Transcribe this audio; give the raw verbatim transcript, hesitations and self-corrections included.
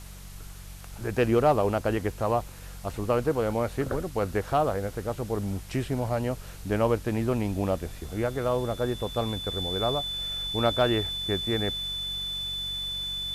deteriorada, una calle que estaba absolutamente, podemos decir, bueno, pues dejada, en este caso por muchísimos años de no haber tenido ninguna atención. Y ha quedado una calle totalmente remodelada, una calle que tiene